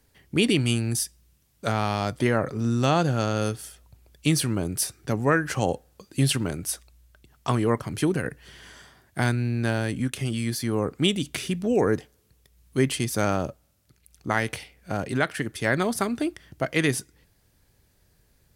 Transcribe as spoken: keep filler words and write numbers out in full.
MIDI means uh, there are a lot of instruments, the virtual instruments on your computer. And uh, you can use your MIDI keyboard, which is a like uh, electric piano or something, but it is